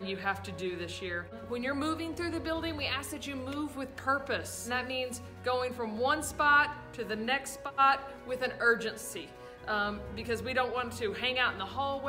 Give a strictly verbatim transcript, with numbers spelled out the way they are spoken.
you have to do this year. When you're moving through the building, we ask that you move with purpose. And that means going from one spot to the next spot with an urgency, um, because we don't want to hang out in the hallway